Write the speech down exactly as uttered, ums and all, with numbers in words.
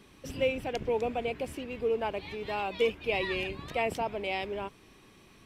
इसलिए साडा प्रोग्राम बनया कि असीं भी गुरु नानक जी दा देख के आइए कैसा बनया है मेरा